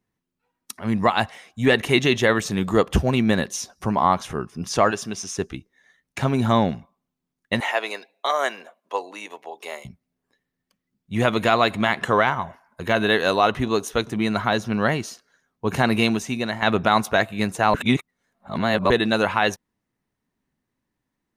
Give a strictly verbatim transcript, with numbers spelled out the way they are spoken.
I mean, you had K J Jefferson, who grew up twenty minutes from Oxford, from Sardis, Mississippi, coming home and having an unbelievable game. You have a guy like Matt Corral, a guy that a lot of people expect to be in the Heisman race. What kind of game was he going to have? A bounce back against Alabama? I might have another Heisman.